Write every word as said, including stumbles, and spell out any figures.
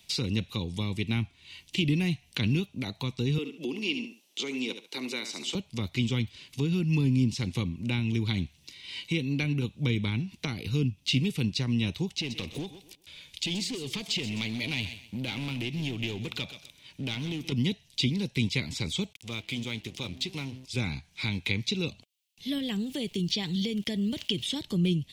sở nhập khẩu vào Việt Nam, thì đến nay cả nước đã có tới hơn bốn nghìn doanh nghiệp tham gia sản xuất và kinh doanh với hơn mười nghìn sản phẩm đang lưu hành. Hiện đang được bày bán tại hơn chín mươi phần trăm nhà thuốc trên toàn quốc. Chính sự phát triển mạnh mẽ này đã mang đến nhiều điều bất cập. Đáng lưu tâm nhất chính là tình trạng sản xuất và kinh doanh thực phẩm chức năng giả, hàng kém chất lượng. Lo lắng về tình trạng lên cân mất kiểm soát của mình,